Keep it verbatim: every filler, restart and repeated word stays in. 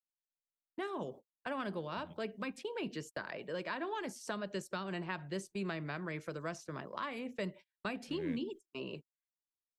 No, I don't wanna go up. Like, my teammate just died. Like, I don't wanna summit this mountain and have this be my memory for the rest of my life, and my team Mm. needs me.